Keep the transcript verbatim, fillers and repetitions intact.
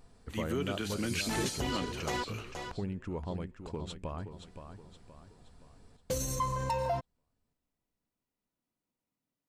Die Würde des Menschen ist unantastbar. Pointing to a hummock close by.